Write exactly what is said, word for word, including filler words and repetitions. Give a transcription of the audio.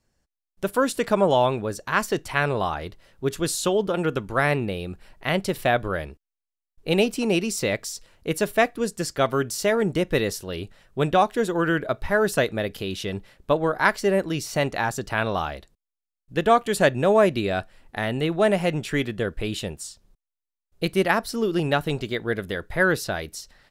The first to come along was acetanilide, which was sold under the brand name antifebrin. In eighteen eighty-six, its effect was discovered serendipitously when doctors ordered a parasite medication but were accidentally sent acetanilide. The doctors had no idea, and they went ahead and treated their patients. It did absolutely nothing to get rid of their parasites,